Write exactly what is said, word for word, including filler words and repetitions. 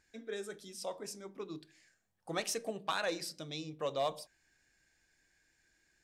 empresa aqui só com esse meu produto. Como é que você compara isso também em ProDops?